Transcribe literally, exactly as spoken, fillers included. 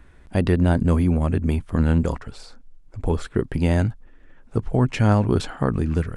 I did not know he wanted me for an adulteress. The postscript began, "The poor child was hardly literate.